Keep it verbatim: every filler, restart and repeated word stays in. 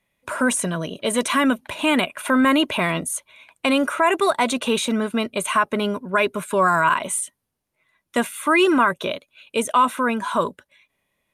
Personally is a time of panic for many parents. An incredible education movement is happening right before our eyes. The free market is offering hope